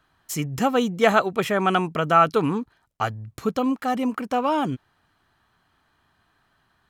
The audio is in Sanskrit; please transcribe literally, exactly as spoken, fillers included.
सिद्धवैद्यः उपशमनं प्रदातुम् अद्भुतं कार्यं कृतवान्।